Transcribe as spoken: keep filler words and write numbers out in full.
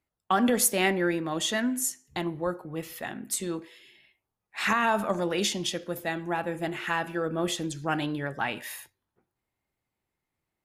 understand your emotions and work with them, to have a relationship with them rather than have your emotions running your life.